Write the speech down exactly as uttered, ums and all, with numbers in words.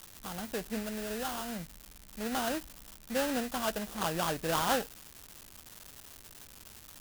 อ่านหนังสือพิมพ์มันมีหรือยังรู้ไหมเรื่องนั้นกลายเป็นข่าวใหญ่ไปแล้ว